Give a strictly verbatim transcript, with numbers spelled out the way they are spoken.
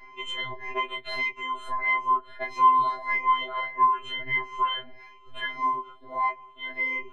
It's I'm gonna keep you forever, and so lovingly I urge you, dear friend, do what you need.